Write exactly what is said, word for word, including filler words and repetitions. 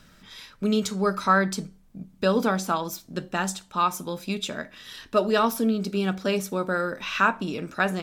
We need to work hard to build ourselves the best possible future. But we also need to be in a place where we're happy and present